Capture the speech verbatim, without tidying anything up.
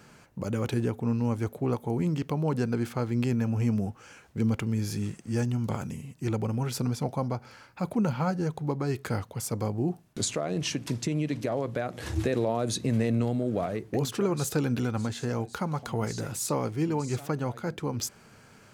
baada ya wateja kununua vyakula kwa wingi pamoja na vifaa vingine muhimu vya matumizi ya nyumbani. Ila Bwana Morrison amesema kwamba hakuna haja ya kubabaika kwa sababu Australians should continue to go about their lives in their normal way. Australia wanastahili endelea na maisha yao kama kawaida, sawa vile wangefanya wakati wa